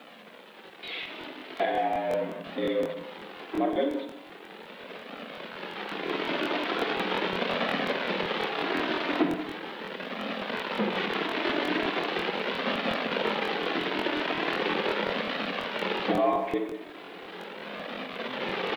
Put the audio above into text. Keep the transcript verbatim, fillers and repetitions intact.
في مارفل اوكي